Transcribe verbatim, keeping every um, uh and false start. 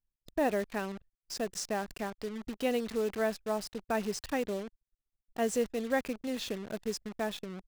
"Better, Count," said the staff captain, beginning to address Rostóv by his title, as if in recognition of his confession.